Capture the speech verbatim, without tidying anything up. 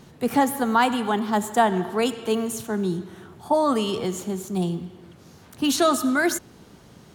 Because the Mighty One has done great things for me. Holy is his name. He shows mercy